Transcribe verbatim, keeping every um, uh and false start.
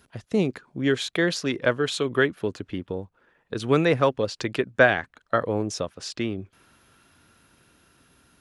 I think we are scarcely ever so grateful to people as when they help us to get back our own self esteem.